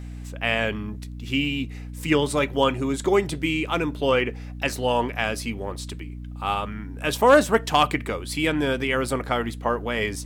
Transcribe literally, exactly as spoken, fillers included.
and he feels like one who is going to be unemployed as long as he wants to be. Um, as far as Rick Tocchet goes, he and the, the Arizona Coyotes part ways